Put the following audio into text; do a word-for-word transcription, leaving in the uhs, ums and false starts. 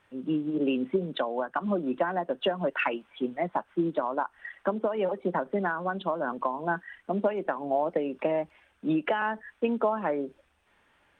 二二年先做嘅，咁佢而家咧就將佢提前咧實施咗啦。咁所以好似頭先阿溫楚良講啦，咁所以就我哋嘅而家應該係